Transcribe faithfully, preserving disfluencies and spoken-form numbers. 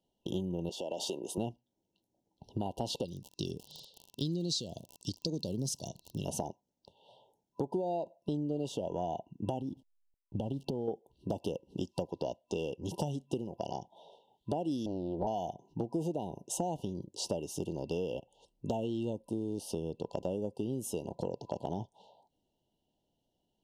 インドネシアらしいんですね。まあ確かにっていう。インドネシア行ったことありますか？皆さん。僕はインドネシアはバリ、バリ島だけ行ったことあってにかい行ってるのかな。バリは僕普段サーフィンしたりするので、大学生とか大学院生の頃とかかな。